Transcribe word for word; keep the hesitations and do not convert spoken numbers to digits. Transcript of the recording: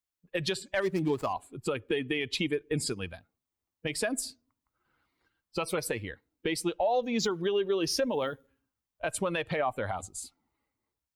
it just, everything goes off. It's like they, they achieve it instantly then. Make sense? So that's what I say here. Basically, all these are really, really similar. That's when they pay off their houses.